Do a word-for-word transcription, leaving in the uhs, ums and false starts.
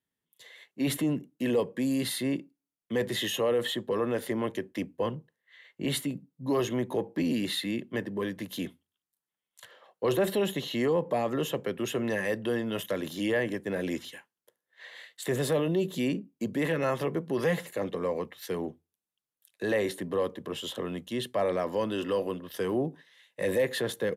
ή στην υλοποίηση με τη συσσόρευση πολλών εθήμων και τύπων ή στην κοσμικοποίηση με την πολιτική. Ως δεύτερο στοιχείο, ο Παύλος απαιτούσε μια έντονη νοσταλγία για την αλήθεια. Στη Θεσσαλονίκη υπήρχαν άνθρωποι που δέχτηκαν το Λόγο του Θεού. Λέει στην πρώτη προς Θεσσαλονικής, παραλαβώντες Λόγων του Θεού, εδέξαστε